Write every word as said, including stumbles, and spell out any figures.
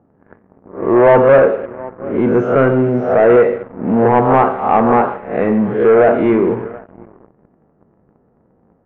Robert Ibbetson, Syed Muhammad Ahmad, and Gerard Ee.